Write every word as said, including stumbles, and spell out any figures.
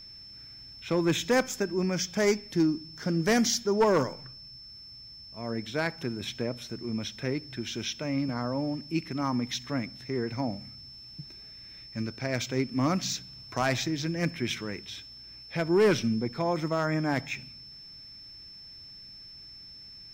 So the steps that we must take to convince the world are exactly the steps that we must take to sustain our own economic strength here at home. In the past eight months, prices and interest rates have risen because of our inaction.